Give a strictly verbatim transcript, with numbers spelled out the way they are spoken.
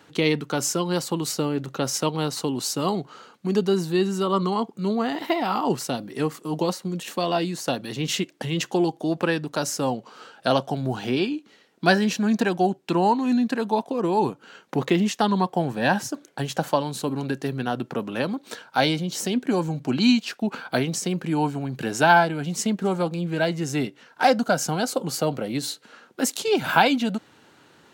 que a educação é a solução, a educação é a solução, muitas das vezes ela não, não é real, sabe? Eu, eu gosto muito de falar isso, sabe? A gente, a gente colocou para a educação ela como rei, mas a gente não entregou o trono e não entregou a coroa. Porque a gente está numa conversa, a gente está falando sobre um determinado problema, aí a gente sempre ouve um político, a gente sempre ouve um empresário, a gente sempre ouve alguém virar e dizer: a educação é a solução para isso. Mas que raio de educação?